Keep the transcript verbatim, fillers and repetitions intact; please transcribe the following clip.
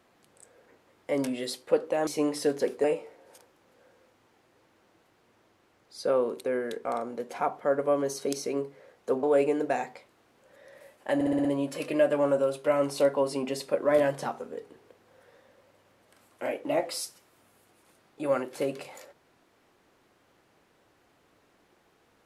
and you just put them so it's like that. So they're um, the top part of them is facing the leg in the back, and then, and then you take another one of those brown circles and you just put right on top of it. Alright, next you want to take